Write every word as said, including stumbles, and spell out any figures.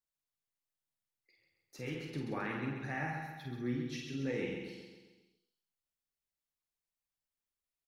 Take the winding path to reach the lake.